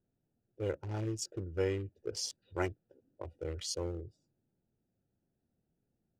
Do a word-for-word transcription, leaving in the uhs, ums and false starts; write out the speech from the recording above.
Their eyes conveyed the strength of their souls.